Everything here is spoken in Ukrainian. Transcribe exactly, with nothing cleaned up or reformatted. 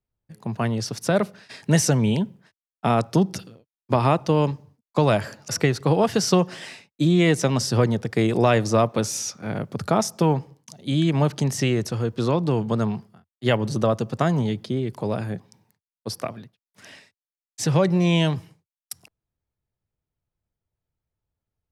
компанії SoftServe, не самі, а тут багато колег з Київського офісу. І це в нас сьогодні такий лайв-запис подкасту. І ми в кінці цього епізоду будемо, я буду задавати питання, які колеги поставлять. Сьогодні